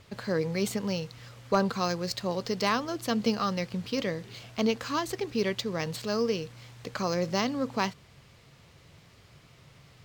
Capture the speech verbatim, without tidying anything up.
occurring recently. One caller was told to download something on their computer, and it caused the computer to run slowly. The caller then requested